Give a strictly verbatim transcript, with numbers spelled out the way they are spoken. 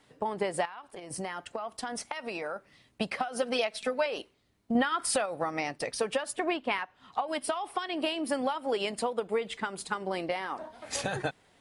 Pont des Arts is now twelve tons heavier because of the extra weight. Not so romantic. So just to recap, oh, it's all fun and games and lovely until the bridge comes tumbling down.